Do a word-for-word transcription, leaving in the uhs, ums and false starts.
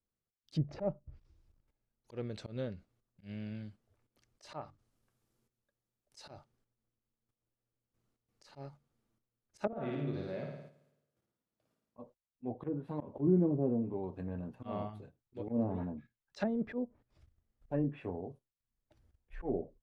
기차? 그러면 저는 음, 차, 차, 차. 사람 이름도 되나요? 어, 뭐 그래도 상관 고유명사 정도 되면은 아, 상관없어요. 뭐 누구나 하는 차임표? 사인표, 표.